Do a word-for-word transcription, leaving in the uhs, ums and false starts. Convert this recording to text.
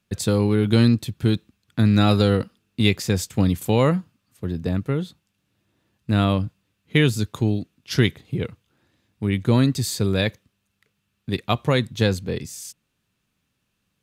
So we're going to put another E X S twenty-four for the dampers. Now, here's the cool trick here. We're going to select the upright jazz bass.